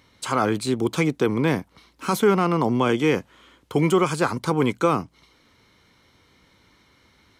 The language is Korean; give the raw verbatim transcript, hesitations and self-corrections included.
잘 알지 못하기 때문에 하소연하는 엄마에게 동조를 하지 않다 보니까